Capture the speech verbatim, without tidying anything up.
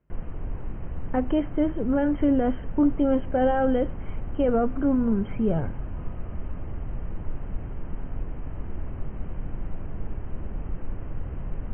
Aquestes van ser les últimes paraules que va pronunciar.